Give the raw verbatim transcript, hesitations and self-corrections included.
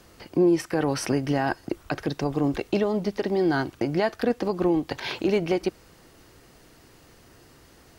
низкорослый для открытого грунта, или он детерминантный для открытого грунта, или для